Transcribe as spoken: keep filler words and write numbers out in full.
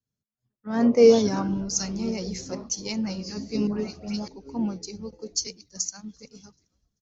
RwandAir yamuzanye yayifatiye Nairobi muri Kenya kuko mu gihugu cye idasanzwe ihaba